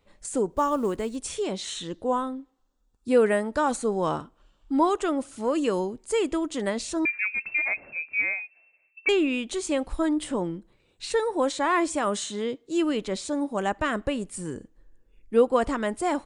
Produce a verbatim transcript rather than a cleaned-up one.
所暴露的一切时光。有人告诉我，某种浮游最多只能生。对于这些昆虫，生活十二小时意味着生活了半辈子。如果它们再